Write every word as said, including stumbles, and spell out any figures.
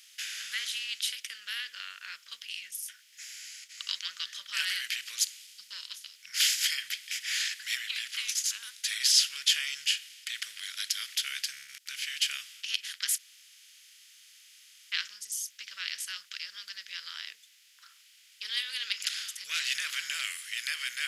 veggie chicken burger at Poppy's. Oh my god, Popeye. Yeah, maybe people's maybe maybe people's tastes will change. People will adapt to it in the future. Okay, but yeah, I was going to speak about yourself, but you're not going to be alive. You're not even going to make it past ten. Well, you never know. You never know.